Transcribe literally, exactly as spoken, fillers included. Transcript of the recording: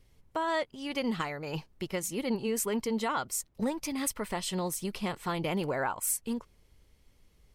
But you didn't hire me because you didn't use LinkedIn Jobs. LinkedIn has professionals you can't find anywhere else, including